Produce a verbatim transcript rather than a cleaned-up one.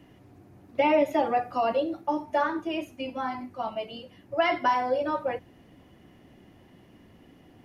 There is a recording of Dante's Divine Comedy read by Lino Pertini.